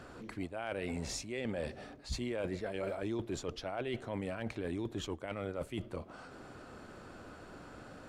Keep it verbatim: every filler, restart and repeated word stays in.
Liquidare insieme sia diciamo, aiuti sociali come anche gli aiuti sul canone d'affitto.